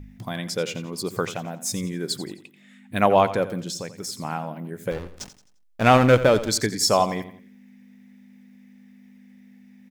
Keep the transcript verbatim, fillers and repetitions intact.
planning session was the first time I'd seen you this week. And I walked up and just like the smile on your face. And I don't know if that was just because you saw me